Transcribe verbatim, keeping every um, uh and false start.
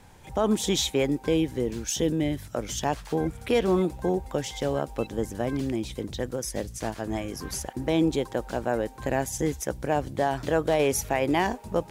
Po mszy świętej wyruszymy w orszaku w kierunku kościoła pod wezwaniem Najświętszego Serca Pana Jezusa. Będzie to kawałek trasy, co prawda droga jest fajna, bo